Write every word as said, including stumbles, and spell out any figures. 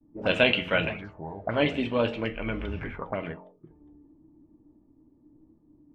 No, thank you, friend. I raised these words to make a member of the Bridgeport family.